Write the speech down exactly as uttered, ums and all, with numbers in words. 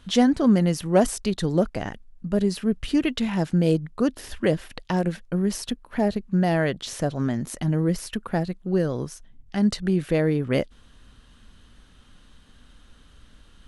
Gentleman is rusty to look at, but is reputed to have made good thrift out of aristocratic marriage settlements and aristocratic wills, and to be very rich.